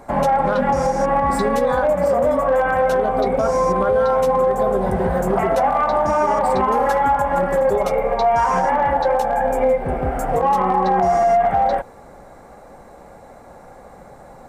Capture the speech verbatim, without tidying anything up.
Nah, di sini ya, di sini adalah tempat di mana mereka mengambil air wudhu. Itulah sumur yang tertua.